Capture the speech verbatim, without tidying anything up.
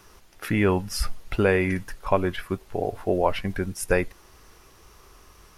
Fields played college football for Washington State.